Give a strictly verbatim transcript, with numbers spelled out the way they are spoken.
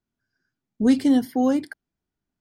We can avoid